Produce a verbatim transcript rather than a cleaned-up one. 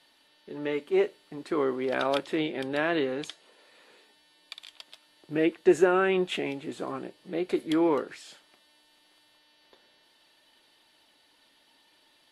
and make it into a reality, and that is make design changes on it. Make it yours.